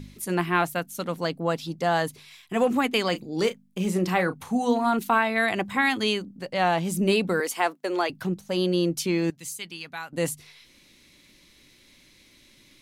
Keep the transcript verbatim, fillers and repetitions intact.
It's in the house. That's sort of like what he does. And at one point, they like lit his entire pool on fire. And apparently, uh, his neighbors have been like complaining to the city about this.